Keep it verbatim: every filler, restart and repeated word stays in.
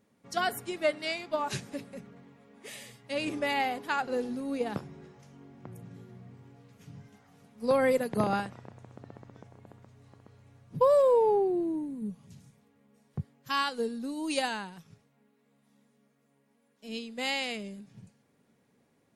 Just give a neighbor. Amen. Hallelujah. Glory to God. Woo. Hallelujah. Amen.